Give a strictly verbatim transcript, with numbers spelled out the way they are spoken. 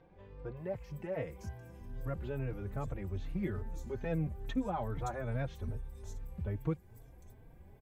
The next day, a representative of the company was here. Within two hours, I had an estimate. They put